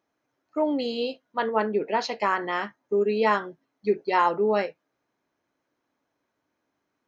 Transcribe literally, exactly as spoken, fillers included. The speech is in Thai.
พรุ่งนี้มันวันหยุดราชการนะรู้ริยังหยุดยาวด้วย